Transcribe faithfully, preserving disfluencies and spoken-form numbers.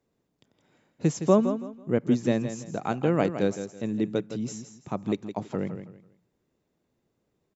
His firm represents the underwriters in Liberty's public offering.